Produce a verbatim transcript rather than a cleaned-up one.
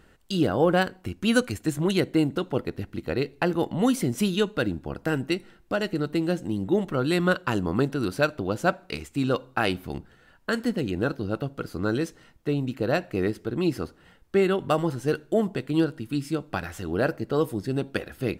Y ahora te pido que estés muy atento porque te explicaré algo muy sencillo pero importante para que no tengas ningún problema al momento de usar tu WhatsApp estilo iPhone. Antes de llenar tus datos personales te indicará que des permisos, pero vamos a hacer un pequeño artificio para asegurar que todo funcione perfecto.